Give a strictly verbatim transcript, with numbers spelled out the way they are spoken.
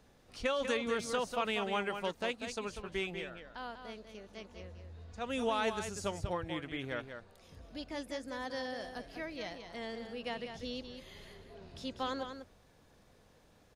Killed it. You were so funny and wonderful. Thank you so much for being here. Oh, thank you. Thank you. Tell me why this is so important to you to be here. Because there's not a, a cure yet, and we got to keep keep on the